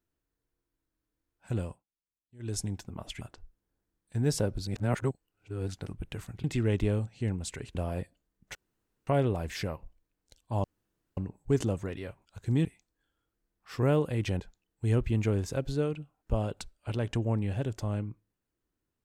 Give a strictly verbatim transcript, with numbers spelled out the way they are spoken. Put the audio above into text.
Hello, you're listening to the Maastricht. In this episode, it's a little bit different. Community radio here in Maastricht. I tried a live show on With Love Radio, a community. Shrell Agent. We hope you enjoy this episode, but I'd like to warn you ahead of time.